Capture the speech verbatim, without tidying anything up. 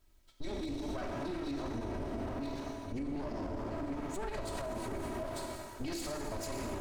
You'll be like literally over a week. You will. forty cups probably free. Get started by taking